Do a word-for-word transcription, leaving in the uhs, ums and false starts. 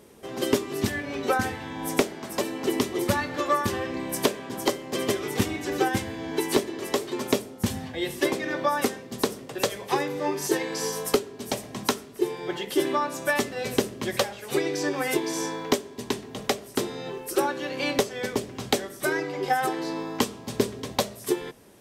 Are you thinking of buying the new iPhone six? But you keep on spending your cash for weeks and weeks. Lodge it into your bank account.